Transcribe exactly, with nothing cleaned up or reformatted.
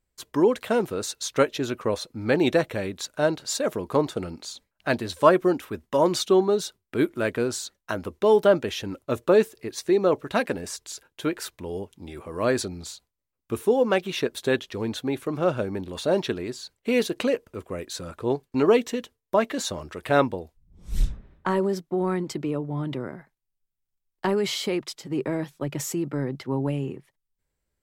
Its broad canvas stretches across many decades and several continents, and is vibrant with barnstormers, bootleggers, and the bold ambition of both its female protagonists to explore new horizons. Before Maggie Shipstead joins me from her home in Los Angeles, here's a clip of Great Circle, narrated by Cassandra Campbell. I was born to be a wanderer. I was shaped to the earth like a seabird to a wave.